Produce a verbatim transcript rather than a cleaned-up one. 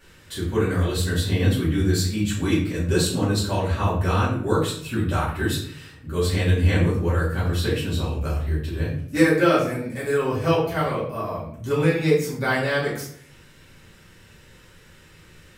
to put in our listeners' hands. We do this each week, and this one is called How God Works Through Doctors. It goes hand in hand with what our conversation is all about here today. Yeah, it does, and, and it'll help kind of uh, delineate some dynamics